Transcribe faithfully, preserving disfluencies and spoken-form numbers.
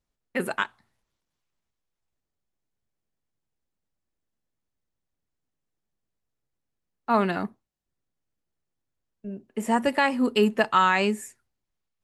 Because I, oh no. Is that the guy who ate the eyes?